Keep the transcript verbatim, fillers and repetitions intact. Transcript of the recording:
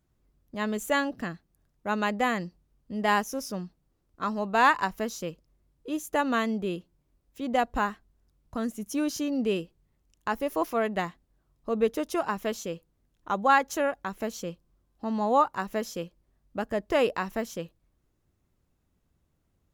Nyamesanka, Ramadan, Ndaasosom, Ahobaa Afahyɛ, Easter Monday, Fida Pa, Constitution Day, Afe Foforda, Hobe-chocho Afahyɛ, Aboakyer Afahyɛ, Homowɔ Afahyɛ, Bakatoi Afahyɛ.